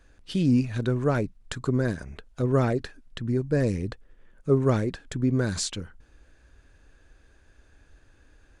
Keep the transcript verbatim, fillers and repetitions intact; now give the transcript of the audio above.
He had a right to command, a right to be obeyed, a right to be master.